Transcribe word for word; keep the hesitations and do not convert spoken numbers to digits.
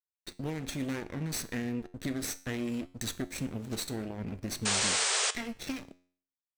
warranty note on us and give us a description of the storyline of this movie. Okay.